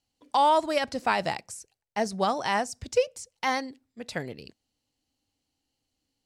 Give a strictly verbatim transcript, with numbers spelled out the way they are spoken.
all the way up to five X, as well as petite and maternity.